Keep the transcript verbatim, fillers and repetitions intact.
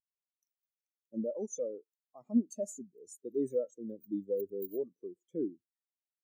And they're also, I haven't tested this, but these are actually meant to be very, very waterproof too.